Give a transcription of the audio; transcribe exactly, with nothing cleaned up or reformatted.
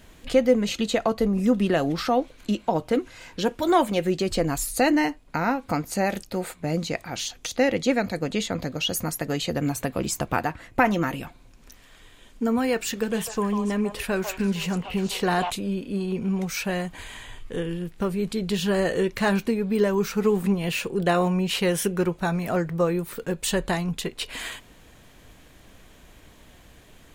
Kiedy myślicie o tym jubileuszu i o tym, że ponownie wyjdziecie na scenę, a koncertów będzie aż cztery, dziewiątego, dziesiątego, szesnastego i siedemnastego listopada. Pani Mario. No moja przygoda z Połoninami trwa już pięćdziesiąt pięć lat i, i muszę y, powiedzieć, że każdy jubileusz również udało mi się z grupami oldboyów przetańczyć.